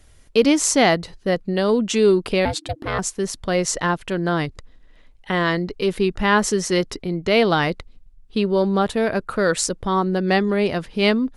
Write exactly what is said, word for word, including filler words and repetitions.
It is said that no Jew cares to pass this place after night, and if he passes it in daylight, he will mutter a curse upon the memory of him